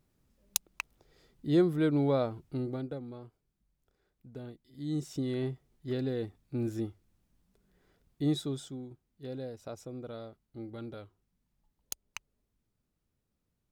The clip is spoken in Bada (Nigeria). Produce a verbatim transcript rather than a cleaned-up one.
Iyem vɛ no wa egbam da ma dan ensiɛ yɛlɛ enzi ensoso yɛlɛ sasa andara egbam da.